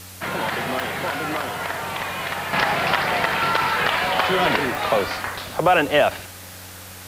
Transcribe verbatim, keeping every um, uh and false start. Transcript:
Come on, big money. Come on, big money. two hundred. Close. How about an F?